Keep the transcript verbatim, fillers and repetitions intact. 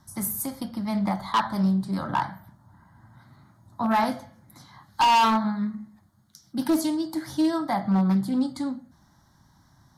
specific event that happened into your life. All right? Um, because you need to heal that moment. You need to